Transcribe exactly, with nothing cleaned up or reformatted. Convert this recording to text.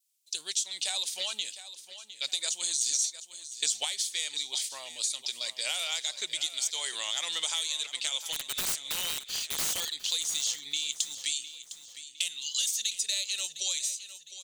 to Richland, California. California. I think that's where his his, his wife's family was from or something like that. I, I, I could be getting the story wrong. I don't remember how he ended up in California, but just knowing in certain places you need to be and listening to that inner voice